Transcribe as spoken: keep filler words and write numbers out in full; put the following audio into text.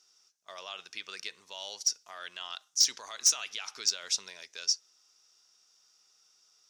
or a lot of the people that get involved are not super hard. It's not like Yakuza or something like this.